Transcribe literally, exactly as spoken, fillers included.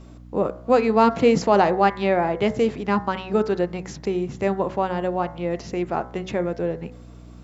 work work in one place for like one year right then save enough money go to the next place then work for another one year to save up then travel to the next